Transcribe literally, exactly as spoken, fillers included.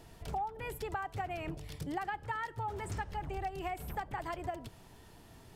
कांग्रेस की बात करें, लगातार कांग्रेस टक्कर दे रही है सत्ताधारी दल